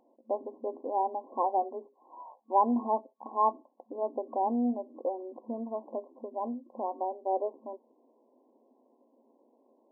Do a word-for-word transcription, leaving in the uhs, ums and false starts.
Das ist jetzt eher eine Frage an dich. Wann habt, habt ihr begonnen, mit ähm, Themenreflex zusammenzuarbeiten? War das schon